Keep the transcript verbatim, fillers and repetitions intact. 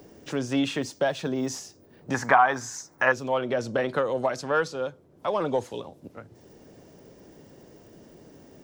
transition specialist disguised as an oil and gas banker or vice versa, I want to go full on. Right.